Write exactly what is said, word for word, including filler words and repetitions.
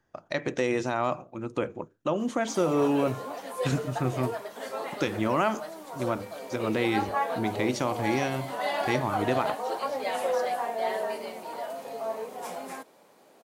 ép pê tê sao á, nó tuyển một đống fresher luôn. Tuyển nhiều lắm, nhưng mà dạo gần đây mình thấy cho thấy thấy hỏi mấy đứa bạn